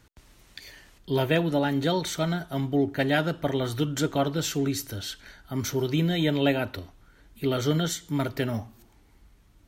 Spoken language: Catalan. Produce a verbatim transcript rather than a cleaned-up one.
La veu de l'àngel sona embolcallada per les dotze cordes solistes, amb sordina i en legato, i les ones Martenot.